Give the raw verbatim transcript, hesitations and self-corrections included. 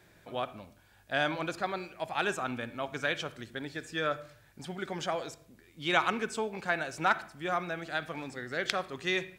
Ordnung. Ähm, und das kann man auf alles anwenden, auch gesellschaftlich. Wenn ich jetzt hier ins Publikum schaue, ist jeder angezogen, keiner ist nackt. Wir haben nämlich einfach in unserer Gesellschaft, okay,